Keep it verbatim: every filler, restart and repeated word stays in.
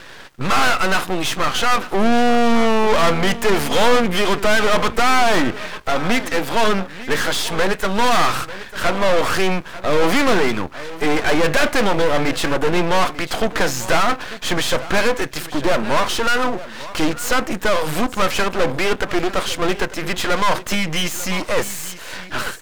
מה אנחנו נשמע עכשיו? או, עמית עברון, גבירותיי ורבותיי. עמית עברון לחשמל את המוח. אחד מהאורחים האהובים עלינו. הידעתם, אומר עמית, שמדעני מוח פיתחו כסדה שמשפרת את תפקודי המוח שלנו? כיצד התערבות מאפשרת להגביר את הפעילות החשמלית הטבעית של המוח, T D C S.